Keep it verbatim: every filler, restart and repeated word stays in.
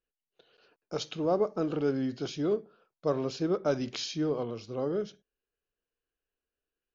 Es trobava en rehabilitació per la seva addicció a les drogues.